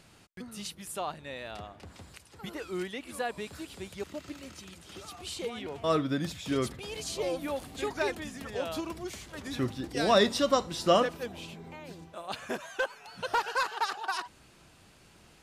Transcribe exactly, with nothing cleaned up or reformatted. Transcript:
Müthiş bir sahne ya. Bir de öyle güzel bekliyor ve yapabileceğin hiçbir şey yok. Harbiden hiçbir şey yok. Hiçbir şey yok. Çok iyi bir ya. Oturmuş ve çok iyi. Yani, oha headshot atmış lan. Teplemiş.